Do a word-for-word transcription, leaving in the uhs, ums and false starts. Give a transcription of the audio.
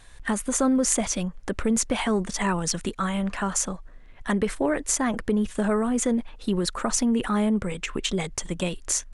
As the sun was setting, the prince beheld the towers of the Iron Castle, and before it sank beneath the horizon, he was crossing the iron bridge which led to the gates.